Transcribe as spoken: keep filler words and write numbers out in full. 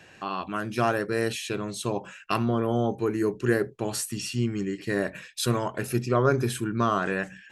a mangiare pesce, non so, a Monopoli oppure posti simili che sono effettivamente sul mare.